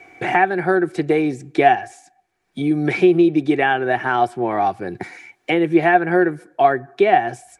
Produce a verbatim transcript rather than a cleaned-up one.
haven't heard of today's guest, you may need to get out of the house more often. And if you haven't heard of our guests,